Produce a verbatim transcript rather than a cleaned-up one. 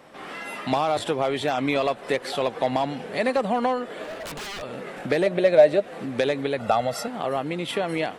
মহাৰাষ্ট্ৰ ভাবিছে আমি অলপ টেক্স অলপ কমাম, এনেকুৱা ধৰণৰ বেলেগ বেলেগ ৰাজ্যত বেলেগ বেলেগ দাম আছে আৰু আমি নিশ্চয় আমি